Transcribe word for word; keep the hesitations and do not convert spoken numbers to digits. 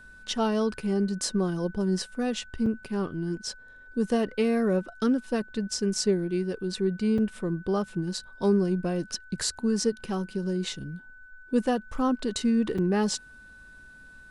child candid smile upon his fresh pink countenance, with that air of unaffected sincerity that was redeemed from bluffness only by its exquisite calculation, with that promptitude and mastery